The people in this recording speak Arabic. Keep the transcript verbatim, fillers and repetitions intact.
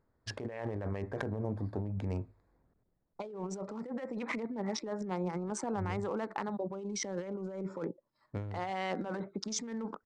مشكلة يعني لما يتاخد منهم تلتمية جنيه. ايوه بالظبط، وهتبدا تجيب حاجات ملهاش لازمه. يعني مثلا مم. عايزه اقولك انا موبايلي شغال وزي الفل، مم. آه ما بشتكيش منه